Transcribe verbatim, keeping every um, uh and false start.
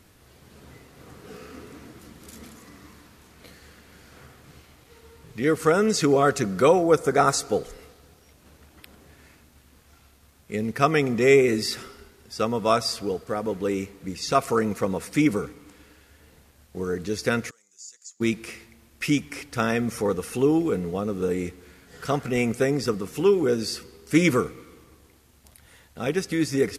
Dear friends who are to go with the gospel, in coming days, some of us will probably be suffering from a fever. We're just entering the six-week peak time for the flu, and one of the accompanying things of the flu is fever. Now, I just use the expression